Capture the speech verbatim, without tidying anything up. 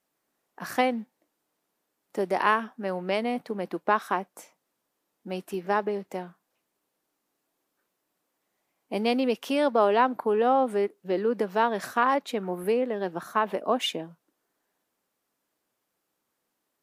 אכן, תודעה מאומנת ומטופחת, מיטיבה ביותר. אינני מכיר בעולם כולו ולו דבר אחד שמוביל לרווחה ואושר.